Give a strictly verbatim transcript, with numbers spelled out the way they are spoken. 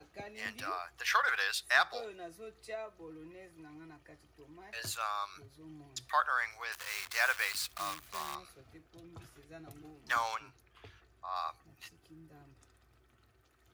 And uh, the short of it is, Apple is um, partnering with a database of um, known uh,